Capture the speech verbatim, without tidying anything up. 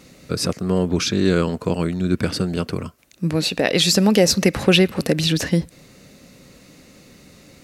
euh, certainement embaucher euh, encore une ou deux personnes bientôt là. Bon, super. Et justement, quels sont tes projets pour ta bijouterie ?